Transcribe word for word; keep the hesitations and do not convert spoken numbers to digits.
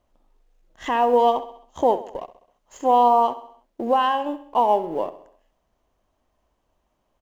have hope for one of